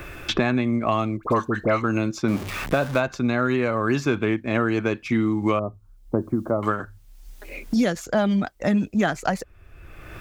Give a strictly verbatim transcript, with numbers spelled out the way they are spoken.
standing on corporate governance, and that that's an area, or is it an area that you uh, that you cover? Yes, um, and yes, I